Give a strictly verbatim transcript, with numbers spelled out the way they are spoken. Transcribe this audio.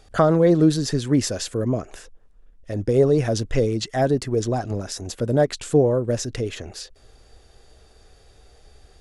Conway loses his recess for a month, and Bailey has a page added to his Latin lessons for the next four recitations.